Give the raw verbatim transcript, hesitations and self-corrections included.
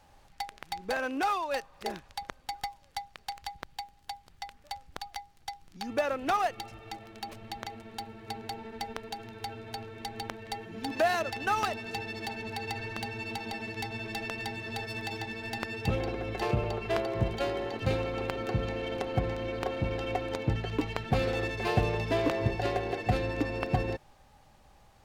You better know it. You better know it. You better know it.